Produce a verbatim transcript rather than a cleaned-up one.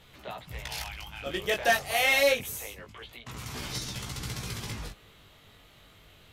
Stop standing. Oh, I don't have Let me get that ace!